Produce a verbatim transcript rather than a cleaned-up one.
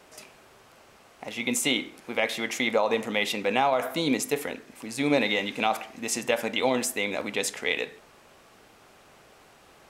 As you can see, we've actually retrieved all the information, but now our theme is different. If we zoom in again, you can, this is definitely the orange theme that we just created.